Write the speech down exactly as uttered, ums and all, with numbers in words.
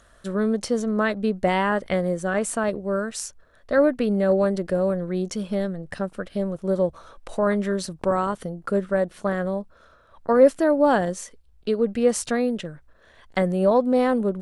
His rheumatism might be bad and his eyesight worse. There would be no one to go and read to him and comfort him with little porringers of broth and good red flannel. Or if there was, it would be a stranger, and the old man would